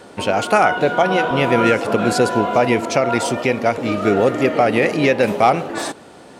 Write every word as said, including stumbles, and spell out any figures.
Że aż tak, te panie, nie wiem jaki to był zespół, panie w czarnych sukienkach ich było, dwie panie i jeden pan.